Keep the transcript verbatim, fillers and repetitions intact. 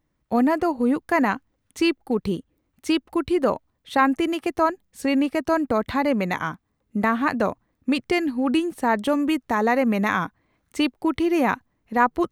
ᱚᱱᱟ ᱫᱚ ᱦᱩᱭᱩᱜ ᱠᱟᱱᱟ ᱪᱤᱯᱠᱩᱴᱷᱤ᱾ ᱪᱤᱯᱠᱩᱴᱷᱤ ᱫᱚ ᱥᱟᱱᱛᱤᱱᱤᱠᱮᱛᱚᱱ, ᱥᱨᱤᱱᱤᱠᱮᱛᱚᱱ ᱴᱚᱴᱷᱟ ᱨᱮ ᱢᱮᱱᱟᱜᱼᱟ᱾ ᱱᱟᱦᱟᱜ ᱫᱚ ᱢᱤᱫᱴᱮᱱ ᱦᱩᱰᱤᱧ ᱥᱟᱨᱡᱚᱢ ᱵᱤᱨ ᱛᱟᱞᱟᱨᱮ ᱢᱮᱱᱟᱜᱼᱟ ᱪᱤᱯᱠᱩᱴᱷᱤ ᱨᱮᱭᱟᱜ ᱨᱟᱹᱯᱩᱫ